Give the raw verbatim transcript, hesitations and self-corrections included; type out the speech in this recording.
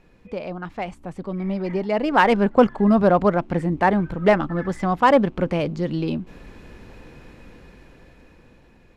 È una festa, secondo me, vederli arrivare, per qualcuno però può rappresentare un problema. Come possiamo fare per proteggerli?